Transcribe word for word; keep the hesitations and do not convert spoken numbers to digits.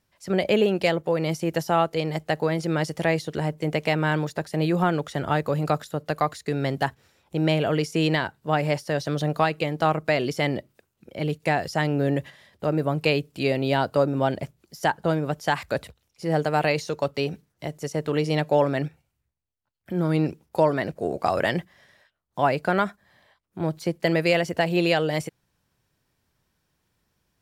semmoinen elinkelpoinen siitä saatiin, että kun ensimmäiset reissut lähdettiin tekemään muistaakseni juhannuksen aikoihin kaksituhattakaksikymmentä, niin meillä oli siinä vaiheessa jo semmoisen kaiken tarpeellisen, eli sängyn, toimivan keittiön ja toimivan, et, sä, toimivat sähköt sisältävä reissukoti, että se, se tuli siinä kolmen, noin kolmen kuukauden aikana, mutta sitten me vielä sitä hiljalleen